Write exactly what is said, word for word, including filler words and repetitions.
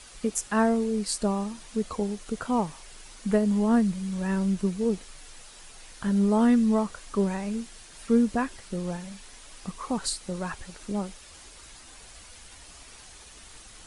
Its arrowy star recalled the car, then winding round the wood, and lime rock grey threw back the ray across the rapid flood.